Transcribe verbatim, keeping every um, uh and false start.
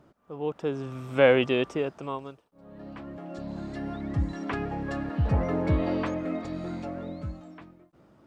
The water is very dirty at the moment.